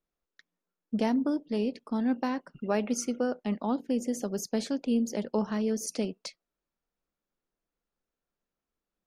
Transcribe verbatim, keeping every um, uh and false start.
Gamble played cornerback, wide receiver, and all phases of special teams at Ohio State.